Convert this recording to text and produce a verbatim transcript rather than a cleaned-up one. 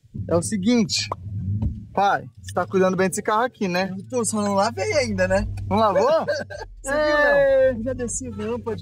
É o seguinte, pai, você tá cuidando bem desse carro aqui, né? Eu tô, só não lavei ainda, né? Não lavou? Você é... viu, Léo? Eu já desci rampa